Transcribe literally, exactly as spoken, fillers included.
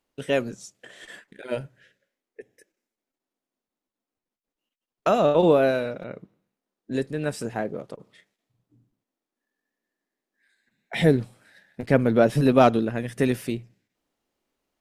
الخامس. اه. آه، هو الاتنين نفس الحاجة يعتبر. حلو. نكمل بقى في اللي بعده اللي هنختلف فيه.